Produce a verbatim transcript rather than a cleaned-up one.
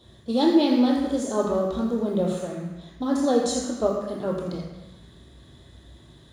The young man leant with his elbow upon the window frame. Montalais took a book and opened it.